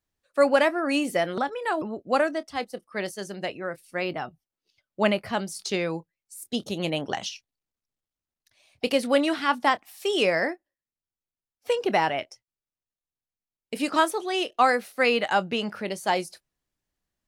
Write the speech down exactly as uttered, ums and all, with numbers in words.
For whatever reason, let me know w- what are the types of criticism that you're afraid of when it comes to speaking in English. Because when you have that fear, think about it. If you constantly are afraid of being criticized